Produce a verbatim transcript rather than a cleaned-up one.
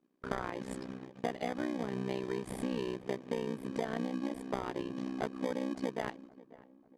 Christ, that everyone may receive the things done in his body according to that